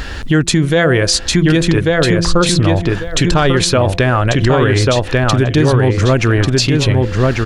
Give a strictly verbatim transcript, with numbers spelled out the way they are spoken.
You're too various, too You're gifted, too, various, too personal, too, gifted, to tie yourself down at your age to the dismal drudgery of teaching.